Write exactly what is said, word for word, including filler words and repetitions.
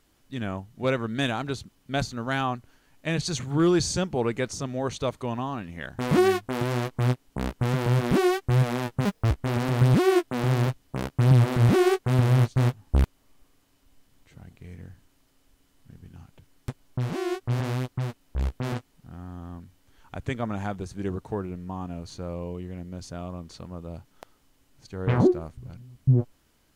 you know, whatever minute. I'm just messing around, and it's just really simple to get some more stuff going on in here. Try Gator. Maybe not. Um, I think I'm going to have this video recorded in mono, so you're going to miss out on some of the stereo stuff. But